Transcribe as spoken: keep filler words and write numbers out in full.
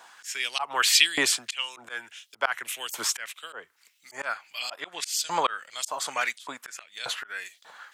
So a lot more serious in tone than the back and forth with Steph Curry. Yeah, uh, it was similar, and I saw somebody tweet this out yesterday.